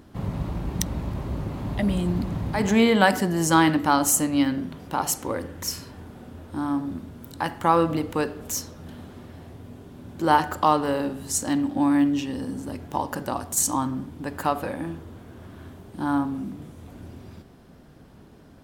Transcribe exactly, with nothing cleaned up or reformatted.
I mean, I'd really like to design a Palestinian passport. Um, I'd probably put black olives and oranges, like polka dots, on the cover. Um,